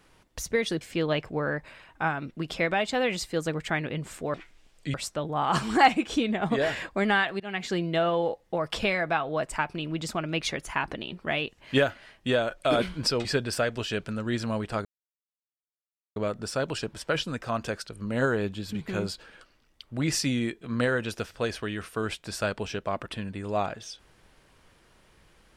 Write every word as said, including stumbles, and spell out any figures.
spiritually feel like we're um, we care about each other. It just feels like we're trying to enforce the law. Like, you know, yeah. we're not, we don't actually know or care about what's happening. We just want to make sure it's happening, right? Yeah, yeah. Uh, and so you said discipleship, and the reason why we talk about discipleship, especially in the context of marriage, is because mm-hmm. we see marriage as the place where your first discipleship opportunity lies.